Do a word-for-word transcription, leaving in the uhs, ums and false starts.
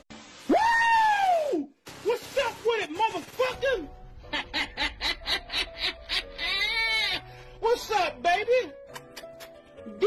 Woo! What's up with it, motherfucker? What's up, baby?